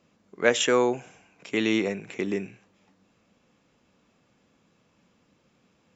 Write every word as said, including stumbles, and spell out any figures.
Rachelle Kelley and Caitlynn